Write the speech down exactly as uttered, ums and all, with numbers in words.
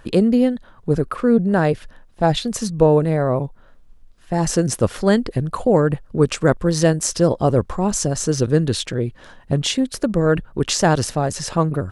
The Indian, with a crude knife, fashions his bow and arrow, fastens the flint and cord, which represents still other processes of industry, and shoots the bird which satisfies his hunger.